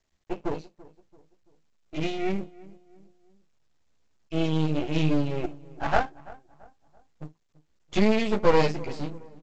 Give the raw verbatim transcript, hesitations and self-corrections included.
Y, y, y, ajá. Sí, se podría decir que sí.